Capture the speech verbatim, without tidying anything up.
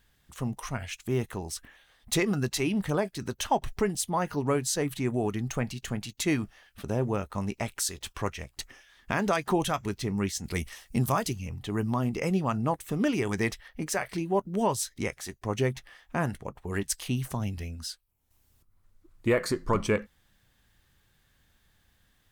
from crashed vehicles. Tim and the team collected the top Prince Michael Road Safety Award in twenty twenty-two for their work on the Exit project. And I caught up with Tim recently, inviting him to remind anyone not familiar with it exactly what was the Exit project and what were its key findings. The Exit project